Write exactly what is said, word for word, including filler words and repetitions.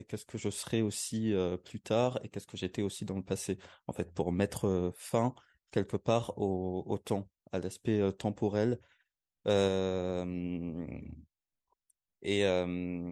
qu'est-ce que je serai aussi euh, plus tard et qu'est-ce que j'étais aussi dans le passé, en fait, pour mettre euh, fin quelque part au, au temps, à l'aspect euh, temporel. Euh, et, euh,